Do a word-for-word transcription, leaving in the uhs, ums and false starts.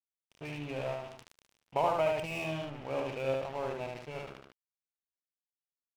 See, uh, bar back in, welded up, I've already done cover.